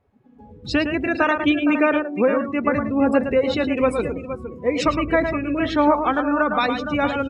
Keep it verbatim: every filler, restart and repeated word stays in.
সেক্ষেত্রে তারা king maker হয়ে উঠতে পারে দু হাজার তেইশের নির্বাচনে। এই সমীক্ষায় তৃণমূল সহ অন্যান্যরা বাইশটি আসন